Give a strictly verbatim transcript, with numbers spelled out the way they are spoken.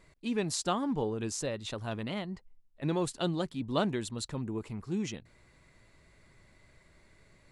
Even Stamboul, it is said, shall have an end, and the most unlucky blunders must come to a conclusion.